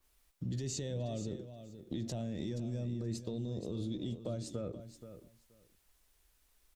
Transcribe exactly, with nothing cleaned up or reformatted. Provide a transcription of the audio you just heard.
Bir de şey vardı. Bir tane yan, yanında işte onu Özgür ilk başta